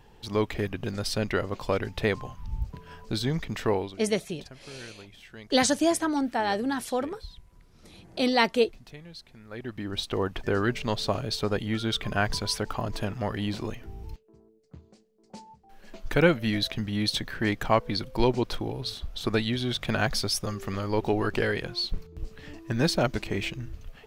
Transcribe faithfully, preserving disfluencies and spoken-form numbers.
is located in the center of a cluttered table. The zoom controls es decir, la sociedad está montada de una forma en la que containers can later be restored to their original size so that users can access their content more easily. Cutout views can be used to create copies of global tools so that users can access them from their local work areas. In this application,